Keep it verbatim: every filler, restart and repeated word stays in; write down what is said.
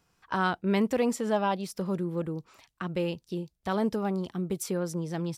A mentoring se zavádí z toho důvodu, aby ti talentovaní, ambiciozní zaměstnanci